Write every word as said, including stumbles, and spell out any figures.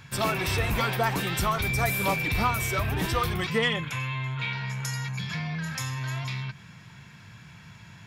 Time machine, go back in time and take them off your past self and enjoy them again.